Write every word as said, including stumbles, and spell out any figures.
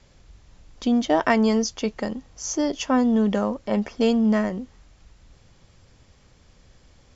Ginger Onions Chicken Szechuan Noodle and Plain Naan